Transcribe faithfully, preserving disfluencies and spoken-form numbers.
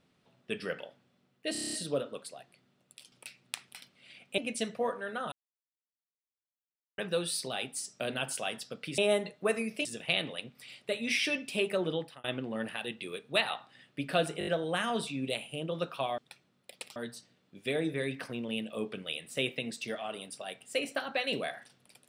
the dribble. This is what it looks like. I think it's important or not, one of those slides, uh, not slides, but pieces, and whether you think of handling, that you should take a little time and learn how to do it well, because it allows you to handle the cards very, very cleanly and openly, and say things to your audience like, say stop anywhere.